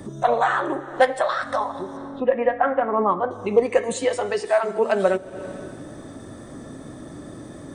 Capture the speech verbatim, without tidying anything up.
terlalu dan celaka. Sudah didatangkan Ramadan, diberikan usia sampai sekarang Quran barang